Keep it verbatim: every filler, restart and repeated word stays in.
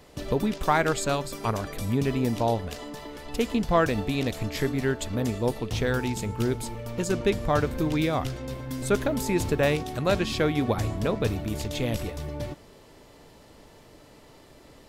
but we pride ourselves on our community involvement. Taking part in being a contributor to many local charities and groups is a big part of who we are. So come see us today and let us show you why nobody beats a champion.